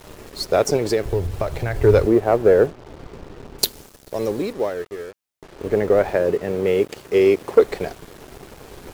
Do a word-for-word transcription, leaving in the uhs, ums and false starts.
So that's an example of butt connector that we have there. On the lead wire here, we're going to go ahead and make a quick connect.